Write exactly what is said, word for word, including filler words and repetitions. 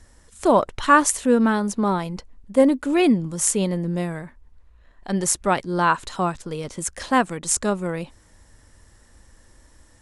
Thought passed through a man's mind, then a grin was seen in the mirror, and the sprite laughed heartily at his clever discovery.